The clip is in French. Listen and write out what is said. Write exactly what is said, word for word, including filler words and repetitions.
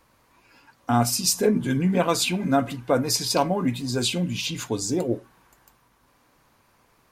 Un système de numération n'implique pas nécessairement l'utilisation du chiffre zéro.